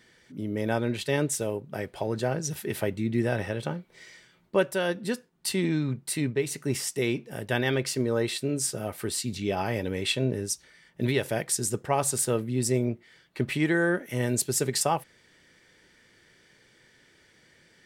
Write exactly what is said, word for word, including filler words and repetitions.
you may not understand. So I apologize if, if I do do that ahead of time. But uh, just to to basically state, uh, dynamic simulations uh, for C G I animation is and V F X is the process of using computer and specific software